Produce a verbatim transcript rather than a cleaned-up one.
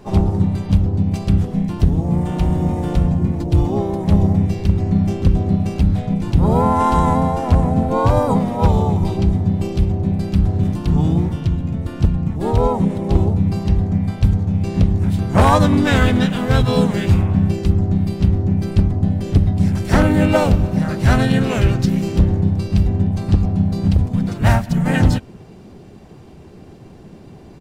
All the merriment and revelry, can I count on your love, can I count on your loyalty? When the laughter ends